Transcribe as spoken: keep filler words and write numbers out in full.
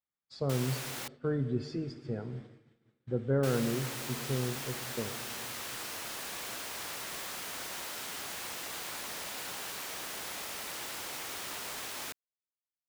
sons predeceased him, the barony became extinct.